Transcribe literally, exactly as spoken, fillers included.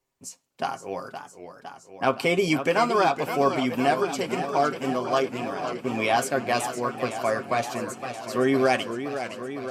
Dot org. Now, Katie, you've been on the route before, but you've never taken part in the lightning round when we ask our guests four quick fire questions. So are you ready?